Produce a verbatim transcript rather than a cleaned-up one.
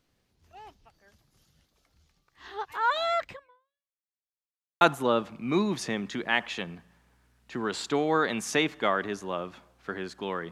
Oh, fucker. Oh, come on. God's love moves him to action to restore and safeguard his love for his glory.